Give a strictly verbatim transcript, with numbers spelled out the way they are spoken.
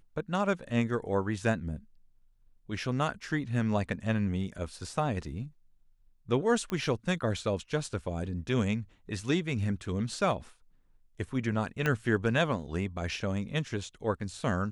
but not of anger or resentment. We shall not treat him like an enemy of society. The worst we shall think ourselves justified in doing is leaving him to himself, if we do not interfere benevolently by showing interest or concern